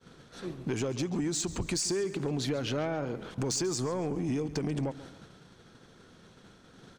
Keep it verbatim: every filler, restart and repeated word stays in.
Eu já digo isso porque sei que vamos viajar, vocês vão, e eu também de uma